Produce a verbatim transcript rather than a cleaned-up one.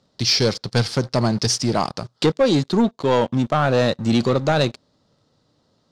t-shirt perfettamente stirata. Che poi il trucco mi pare di ricordare